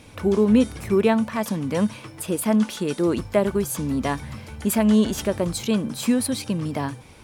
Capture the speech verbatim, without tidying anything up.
도로 및 교량 파손 등 재산 피해도 잇따르고 있습니다. 이상이 이 시각 간추린 주요 소식입니다.